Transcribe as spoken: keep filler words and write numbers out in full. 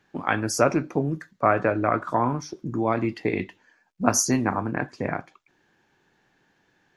eines Sattelpunkt bei der Lagrange-Dualität, was den Namen erklärt.